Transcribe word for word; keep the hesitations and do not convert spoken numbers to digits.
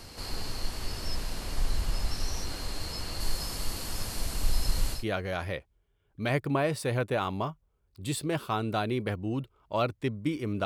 کیا گیا ہے۔ محکمہ صحت عامہ، جس میں خاندانی بہبود اور طبی امداد